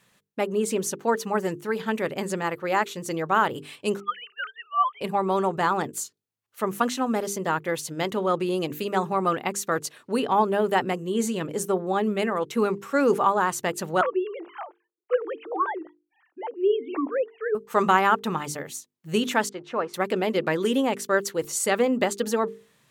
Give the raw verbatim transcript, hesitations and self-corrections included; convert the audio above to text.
Magnesium supports more than three hundred enzymatic reactions in your body, including in hormonal balance. From functional medicine doctors to mental well-being and female hormone experts, we all know that magnesium is the one mineral to improve all aspects of well-being and health. But which one? Magnesium Breakthrough from Bioptimizers, the trusted choice recommended by leading experts with seven best-absorbed